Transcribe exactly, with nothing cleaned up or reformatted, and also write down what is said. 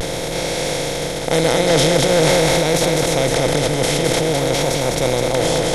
eine engagierte Leistung gezeigt hat, nicht nur vier Tore geschossen hat, sondern auch